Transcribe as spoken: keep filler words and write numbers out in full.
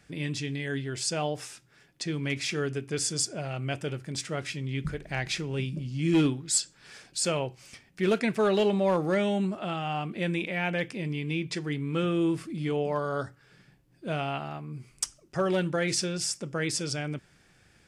engineer yourself to make sure that this is a method of construction you could actually use. So if you're looking for a little more room um, in the attic and you need to remove your um, purlin braces, the braces and the